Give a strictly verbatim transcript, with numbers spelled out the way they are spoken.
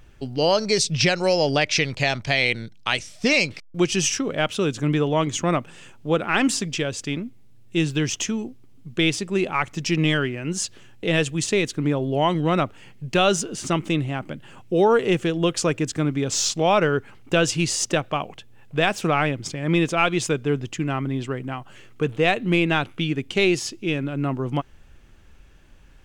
Longest general election campaign, I think. Which is true. Absolutely. It's going to be the longest run-up. What I'm suggesting is there's two basically octogenarians. As we say, it's going to be a long run-up. Does something happen? Or if it looks like it's going to be a slaughter, does he step out? That's what I am saying. I mean, it's obvious that they're the two nominees right now, but that may not be the case in a number of months.